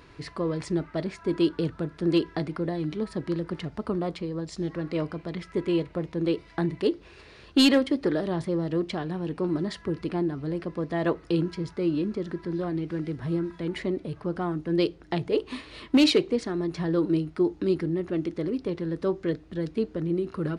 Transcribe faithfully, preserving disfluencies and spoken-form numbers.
తీసుకోవాల్సిన పరిస్థితి ఏర్పడుతుంది. అది కూడా ఇంట్లో సభ్యులకు చెప్పకుండా చేయవలసినటువంటి ఒక పరిస్థితి ఏర్పడుతుంది. అందుకే ఈరోజు తులారాశివారు చాలా వరకు మనస్ఫూర్తిగా నవ్వలేకపోతారు. ఏం చేస్తే ఏం జరుగుతుందో అనేటువంటి భయం, టెన్షన్ ఎక్కువగా ఉంటుంది. అయితే మీ శక్తి సామర్థ్యాలు మీకు మీకున్నటువంటి తెలివితేటలతో ప్ర ప్రతి పనిని కూడా